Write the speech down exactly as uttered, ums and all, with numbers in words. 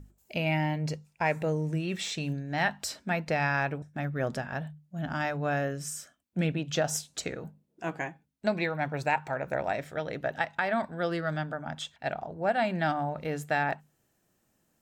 And I believe she met my dad, my real dad, when I was maybe just two. Okay. Nobody remembers that part of their life, really, but I, I don't really remember much at all. What I know is that